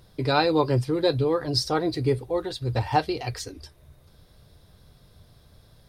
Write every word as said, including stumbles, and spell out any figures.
A guy walking through that door and starting to give orders with a heavy accent.